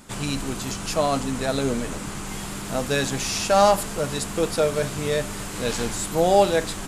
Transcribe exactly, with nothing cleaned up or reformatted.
heat which is charging the aluminum. Now there's a shaft that is put over here. There's a small electrical